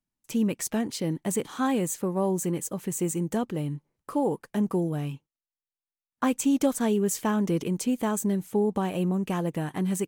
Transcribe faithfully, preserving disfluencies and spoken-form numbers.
team expansion as it hires for roles in its offices in Dublin, Cork and Galway. I T dot I E was founded in two thousand four by Eamon Gallagher and has